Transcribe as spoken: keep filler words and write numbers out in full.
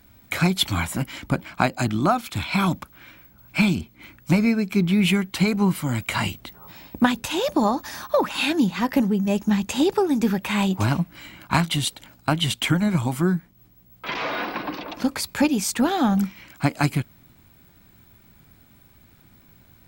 Kites, Martha, but I, I'd love to help. Hey, maybe we could use your table for a kite. My table? Oh, Hammy, how can we make my table into a kite? Well, I'll just, I'll just turn it over. Looks pretty strong. I, I could...